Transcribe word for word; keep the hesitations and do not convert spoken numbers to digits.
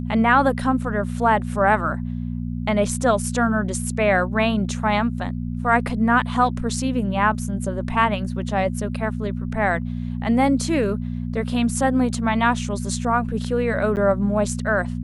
And now the comforter fled forever, and a still sterner despair reigned triumphant, for I could not help perceiving the absence of the paddings which I had so carefully prepared. And then, too, there came suddenly to my nostrils the strong peculiar odor of moist earth,